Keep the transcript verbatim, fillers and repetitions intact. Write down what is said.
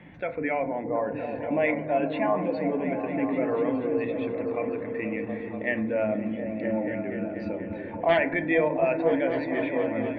Stuff with the avant-garde. My uh, challenge us a little bit to think about our own relationship to public opinion and, um, and, and doing that. So, all right, good deal. Uh, I told you guys this would be a short one.